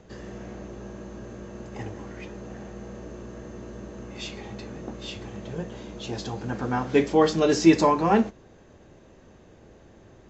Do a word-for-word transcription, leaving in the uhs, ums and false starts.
And a word. Is she gonna do it? Is she gonna do it? She has to open up her mouth big for us and let us see it's all gone.